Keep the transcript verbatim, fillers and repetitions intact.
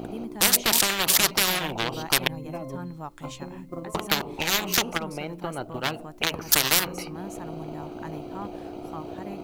complemento natural excelente.